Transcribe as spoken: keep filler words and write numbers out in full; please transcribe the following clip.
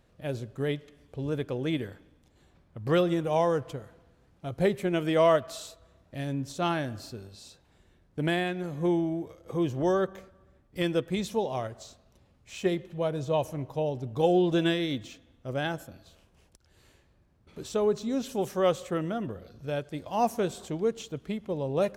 as a great political leader, a brilliant orator, a patron of the arts and sciences, the man who, whose work in the peaceful arts shaped what is often called the golden age of Athens. So it's useful for us to remember that the office to which the people elect